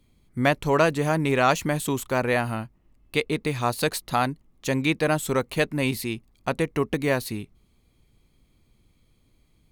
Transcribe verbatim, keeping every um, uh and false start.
ਮੈਂ ਥੋੜ੍ਹਾ ਜਿਹਾ ਨਿਰਾਸ਼ ਮਹਿਸੂਸ ਕਰ ਰਿਹਾ ਹਾਂ ਕਿ ਇਤਿਹਾਸਕ ਸਥਾਨ ਚੰਗੀ ਤਰ੍ਹਾਂ ਸੁਰੱਖਿਅਤ ਨਹੀਂ ਸੀ ਅਤੇ ਟੁੱਟ ਗਿਆ ਸੀ।